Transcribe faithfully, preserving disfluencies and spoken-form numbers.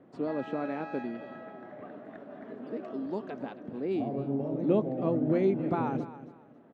As well as Sean Anthony. Take a look at that play. Look away pass.